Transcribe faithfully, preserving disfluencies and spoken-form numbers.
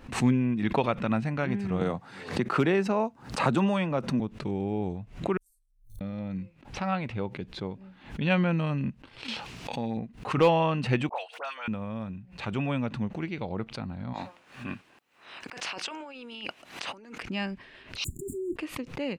분일 것 같다는 생각이 음. 들어요. 이제 그래서 자조 모임 같은 것도 꾸리는 상황이 되었겠죠. 왜냐하면은 어, 그런 재주가 없다면은 자조 모임 같은 걸 꾸리기가 어렵잖아요. 음. 그러니까 자조 모임이 저는 그냥 생각했을 때